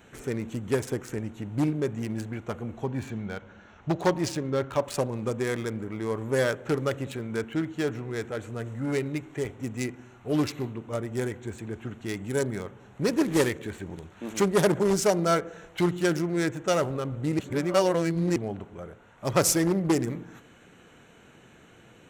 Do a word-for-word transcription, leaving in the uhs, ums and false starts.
seksen iki, G seksen iki bilmediğimiz bir takım kod isimler, bu kod isimler kapsamında değerlendiriliyor ve tırnak içinde Türkiye Cumhuriyeti açısından güvenlik tehdidi oluşturdukları gerekçesiyle Türkiye'ye giremiyor. Nedir gerekçesi bunun? Hı hı. Çünkü yani bu insanlar Türkiye Cumhuriyeti tarafından bilinçli oldukları. Ama senin benim